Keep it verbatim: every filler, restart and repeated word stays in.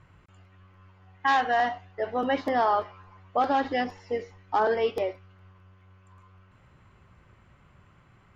However, the formation of both oceans is unrelated.